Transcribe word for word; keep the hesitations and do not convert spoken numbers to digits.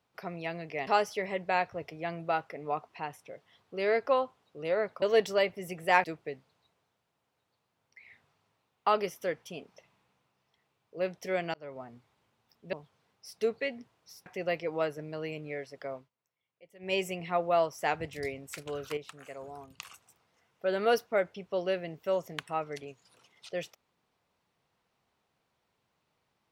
become young again. Toss your head back like a young buck and walk past her. Lyrical? Lyrical. Village life is exact stupid. August thirteenth. Lived through another one. Stupid? Exactly like it was a million years ago. It's amazing how well savagery and civilization get along. For the most part, people live in filth and poverty. There's